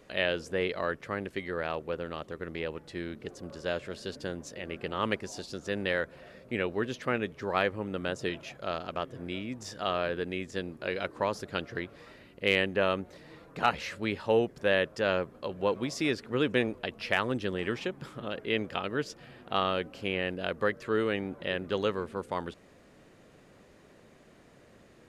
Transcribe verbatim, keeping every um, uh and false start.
as they are trying to figure out whether or not they're going to be able to get some disaster assistance and economic assistance in there. You know, we're just trying to drive home the message uh, about the needs, uh, the needs in uh, across the country. And, um, gosh, we hope that uh, what we see has really been a challenge in leadership uh, in Congress uh, can uh, break through and, and deliver for farmers.